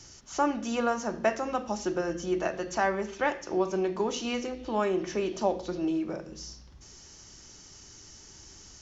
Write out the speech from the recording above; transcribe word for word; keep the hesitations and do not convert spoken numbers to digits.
Some dealers have bet on the possibility that the tariff threat was a negotiating ploy in trade talks with neighbours.